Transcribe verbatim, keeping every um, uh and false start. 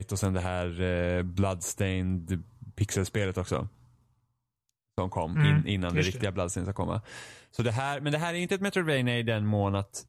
och sen det här eh, Bloodstained pixelspelet också som kom mm, in, innan det riktiga Bloodstained ska komma. Så det här, men det här är inte ett Metroidvania i den mån att